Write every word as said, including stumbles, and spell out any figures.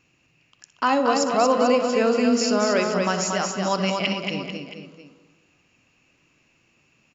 I was probably feeling sorry for myself more than anything.